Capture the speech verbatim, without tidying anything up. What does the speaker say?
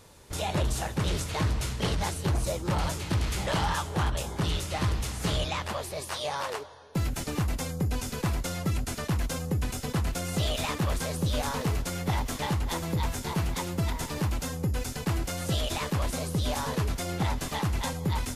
Y el exorcista, vida sin sermón, no agua bendita, sin la posesión. Sin la posesión. Sin la posesión.